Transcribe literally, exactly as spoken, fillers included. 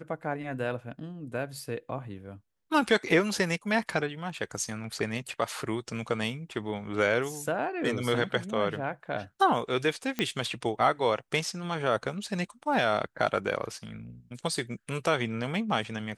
pra carinha dela, falei, hum, deve ser horrível. Não, pior que eu não sei nem como é a cara de macaca, assim, eu não sei nem, tipo, a fruta, nunca nem, tipo, zero tem Sério? no meu Você nunca viu uma repertório. jaca? Não, eu devo ter visto, mas, tipo, agora, pense numa jaca, eu não sei nem como é a cara dela, assim, não consigo, não tá vindo nenhuma imagem na minha